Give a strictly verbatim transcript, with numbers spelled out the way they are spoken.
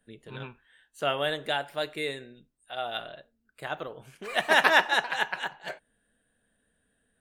need to know. Mm-hmm. So I went and got fucking uh, Capital.